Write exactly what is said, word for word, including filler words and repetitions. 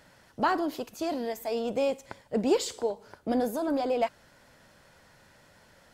بعدهم في كتير سيدات بيشكوا من الظلم يلي